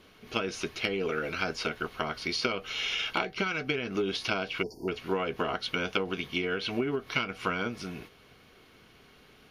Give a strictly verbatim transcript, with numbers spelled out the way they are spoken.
plays the Taylor in Hudsucker Proxy. So I'd kind of been in loose touch with, with Roy Brocksmith over the years, and we were kind of friends, and